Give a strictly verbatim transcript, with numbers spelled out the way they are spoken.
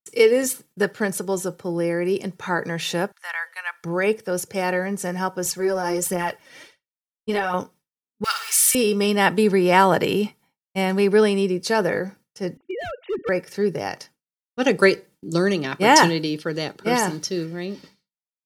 It is the principles of polarity and partnership that are going to break those patterns and help us realize that, you know, what we see may not be reality, and we really need each other to, you know, to break through that. What a great learning opportunity yeah. for that person yeah. too, right?